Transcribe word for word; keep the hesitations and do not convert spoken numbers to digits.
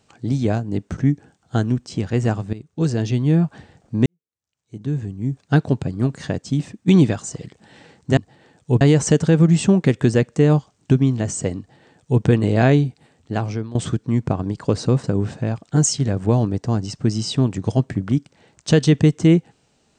L'I A n'est plus un outil réservé aux ingénieurs, mais est devenu un compagnon créatif universel. Derrière cette révolution, quelques acteurs dominent la scène. OpenAI, largement soutenu par Microsoft, a offert ainsi la voie en mettant à disposition du grand public ChatGPT